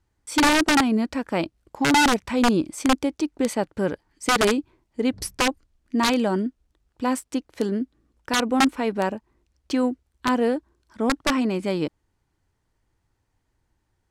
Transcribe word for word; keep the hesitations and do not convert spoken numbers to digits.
सिमा बानायनो थाखाय खम लिरथाइनि सिन्थेटिक बेसादफोर जेरै ripstop, nylon, plastic film, carbon fibre, tube आरो रड बाहायनाय जायो।